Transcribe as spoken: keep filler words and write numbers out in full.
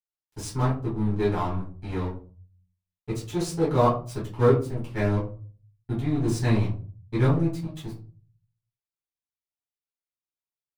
to smite the wounded on the field. It's just they got such groats and care who do the same. It only teaches